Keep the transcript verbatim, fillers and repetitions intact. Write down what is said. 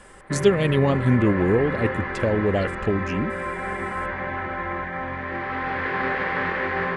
Is there anyone in the world I could tell what I've told you?